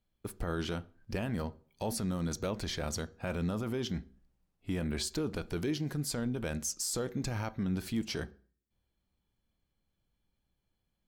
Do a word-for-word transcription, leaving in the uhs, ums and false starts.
of Persia, Daniel, also known as Belteshazzar, had another vision. He understood that the vision concerned events certain to happen in the future.